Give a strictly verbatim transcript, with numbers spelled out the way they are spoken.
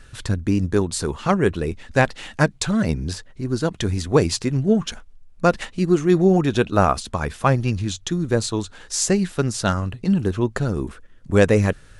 raft had been built so hurriedly that at times he was up to his waist in water, but he was rewarded at last by finding his two vessels safe and sound in a little cove, where they had